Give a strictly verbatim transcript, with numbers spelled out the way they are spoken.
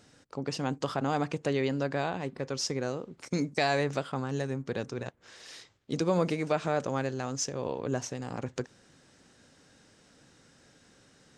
Como que se me antoja, ¿no? Además que está lloviendo acá, hay catorce grados, cada vez baja más la temperatura. ¿Y tú como que vas a tomar en la once o la cena respecto?